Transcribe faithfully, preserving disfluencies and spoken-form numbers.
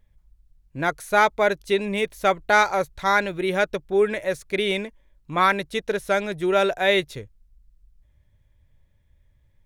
नक्शा पर चिह्नित सबटा स्थान वृहत पूर्ण स्क्रीन मानचित्र सङ्ग जुड़ल अछि।